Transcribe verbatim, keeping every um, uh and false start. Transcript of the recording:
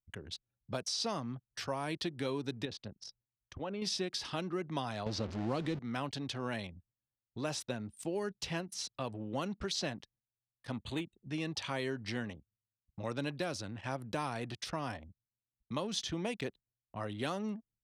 but some try to go the distance. twenty-six hundred miles of rugged mountain terrain, less than four-tenths of one percent complete the entire journey. More than a dozen have died trying. Most who make it are young